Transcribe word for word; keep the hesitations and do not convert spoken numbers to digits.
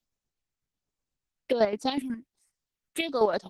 对，加上这个我同